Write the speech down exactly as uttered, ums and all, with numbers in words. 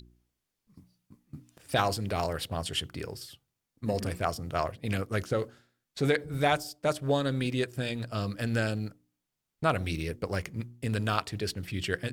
thousand dollar sponsorship deals, multi-thousand dollars, you know, like, so, so there, that's, that's one immediate thing. Um, and then not immediate, but like in the not too distant future. And